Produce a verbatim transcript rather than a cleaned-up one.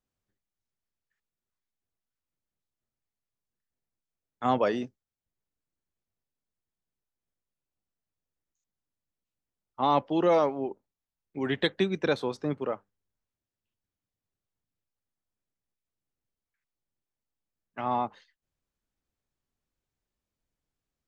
हाँ भाई। हाँ पूरा वो वो डिटेक्टिव की तरह सोचते हैं पूरा। हाँ